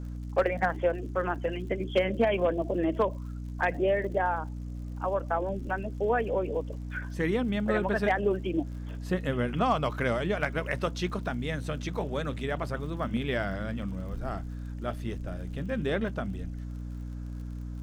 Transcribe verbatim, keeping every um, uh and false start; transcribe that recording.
coordinación de información e inteligencia, y bueno, con eso ayer ya abortamos un plan de fuga y hoy otro. ¿Serían miembros del P C C? Que sea el último. Sí, no, no creo. Ellos, estos chicos también son chicos buenos, quieren pasar con su familia el año nuevo, o sea, la fiesta. Hay que entenderles también.